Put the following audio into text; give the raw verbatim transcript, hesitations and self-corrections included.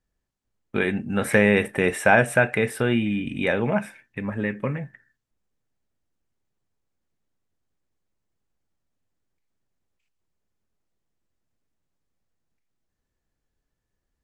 Eh, No sé, este, salsa, queso y, y algo más. ¿Qué más le ponen?